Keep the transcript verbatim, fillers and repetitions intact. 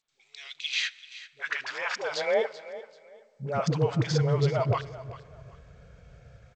nějaké dvě vteřiny. Já v tom hovky jsem jeho vzal a pak